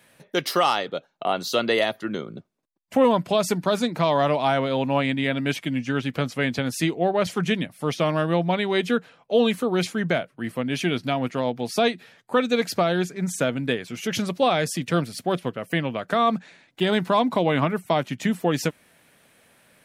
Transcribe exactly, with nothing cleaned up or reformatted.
The Tribe on Sunday afternoon. twenty-one plus and present, Colorado, Iowa, Illinois, Indiana, Michigan, New Jersey, Pennsylvania, Tennessee, or West Virginia. First on my real money wager, only for risk-free bet. Refund issued as non-withdrawable site. Credit that expires in seven days. Restrictions apply. See terms at sportsbook dot fanduel dot com. Gambling problem? Call one eight hundred five two two four seven.